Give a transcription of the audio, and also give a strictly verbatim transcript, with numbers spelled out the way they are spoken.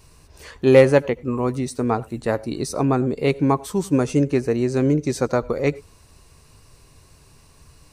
Laser technology इस्तेमाल की जाती है। इस अमल में एक मखसूस मशीन के ज़रिए ज़मीन की सतह को एक